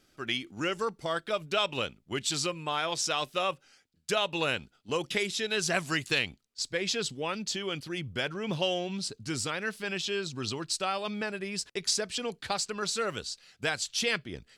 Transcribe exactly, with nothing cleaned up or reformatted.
River Park of Dublin, which is a mile south of Dublin. Location is everything. Spacious one, two, and three bedroom homes, designer finishes, resort-style amenities, exceptional customer service. That's Champion